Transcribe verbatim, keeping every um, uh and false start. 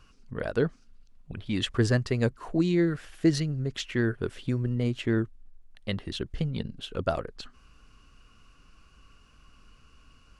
Rather, when he is presenting a queer, fizzing mixture of human nature and his opinions about it.